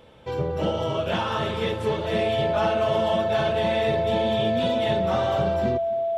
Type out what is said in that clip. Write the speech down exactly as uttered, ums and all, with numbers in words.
با رأی تو ای برادر